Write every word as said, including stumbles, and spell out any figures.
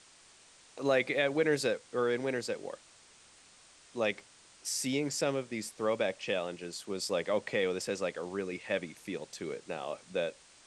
like at Winners at or in Winners at War, like seeing some of these throwback challenges was like, okay, well, this has like a really heavy feel to it now that